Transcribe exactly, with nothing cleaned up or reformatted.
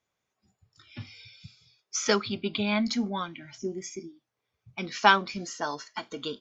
So he began to wander through the city, and found himself at the gate.